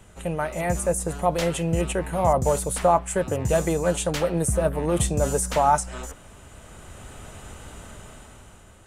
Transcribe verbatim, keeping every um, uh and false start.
And my ancestors probably engineered your car, boy, so stop tripping. Debbie Lynch, I'm witness the evolution of this class.